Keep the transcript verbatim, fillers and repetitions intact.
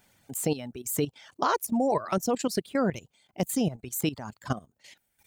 C N B C. Lots more on Social Security at C N B C dot com.